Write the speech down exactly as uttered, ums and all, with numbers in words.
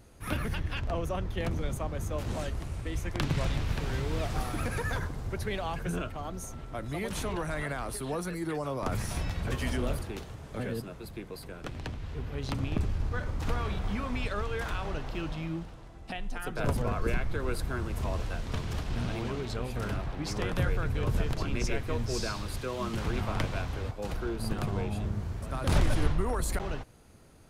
I was on cams and I saw myself like basically running through uh, between office and comms. All right, me and Sean were hanging out, so it wasn't either one of us. How did you do left? Okay, dressing up as people, Scott. Where'd you meet? Bro, bro, you and me earlier, I would have killed you ten times over. That's a bad spot. Reactor was currently called at that moment. No, it was over. We stayed there for a good fifteen Maybe seconds. Maybe a kill cooldown was still on the revive after the whole cruise situation. No. It's not easy to move or Scott.